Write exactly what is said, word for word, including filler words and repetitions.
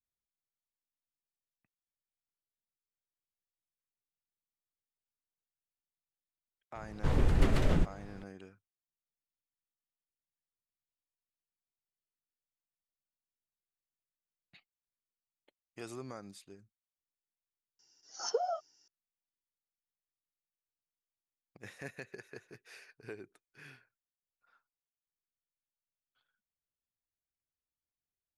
Aynen. Aynen öyle. Yazılım mühendisliği. Evet.